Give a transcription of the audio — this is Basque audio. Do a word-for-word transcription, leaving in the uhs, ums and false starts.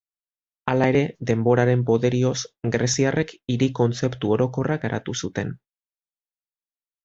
Hala ere, denboraren poderioz, greziarrek hiri-kontzeptu orokorra garatu zuten.